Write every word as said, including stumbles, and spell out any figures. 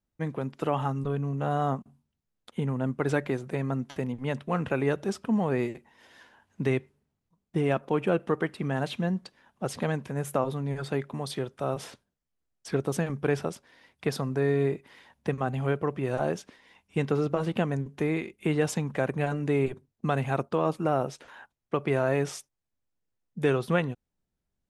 Me encuentro trabajando en una, en una empresa que es de mantenimiento. Bueno, en realidad es como de, de, de apoyo al property management. Básicamente en Estados Unidos hay como ciertas, ciertas empresas que son de, de manejo de propiedades. Y entonces básicamente ellas se encargan de manejar todas las propiedades de los dueños.